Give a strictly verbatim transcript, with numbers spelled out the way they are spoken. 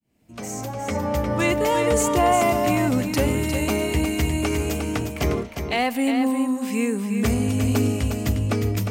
With every step you take, every move you make.